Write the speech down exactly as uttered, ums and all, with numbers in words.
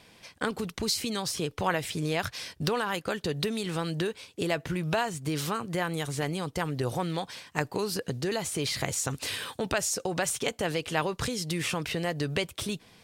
Un coup de pouce financier pour la filière, dont la récolte deux mille vingt-deux est la plus basse des vingt dernières années en termes de rendement à cause de la sécheresse. On passe au basket avec la reprise du championnat de Betclic